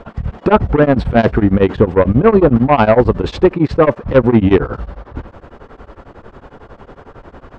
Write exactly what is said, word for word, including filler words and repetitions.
Duck Brand's factory makes over a million miles of the sticky stuff every year.